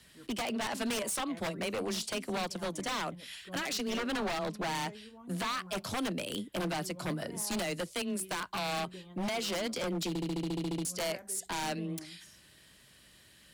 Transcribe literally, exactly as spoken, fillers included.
be getting better for me at some point. Maybe it will just take a while to filter down. And actually, we live in a world where that economy, in inverted commas, you know, the things that are measured in G D P statistics, um,